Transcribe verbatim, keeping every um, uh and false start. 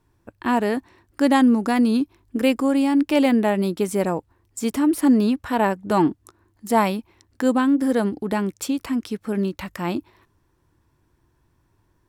आरो गोदान मुगानि ग्रेगरियान केलेन्डारनि गेजेराव जिथाम साननि फाराग दं, जाय गोबां धोरोम उदांथि थांखिफोरनि थाखाय